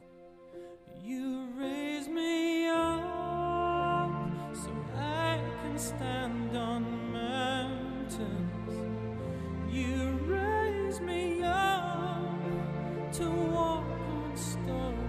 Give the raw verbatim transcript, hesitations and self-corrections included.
You raise me up so I can stand on mountains. You raise me up to walk on stars.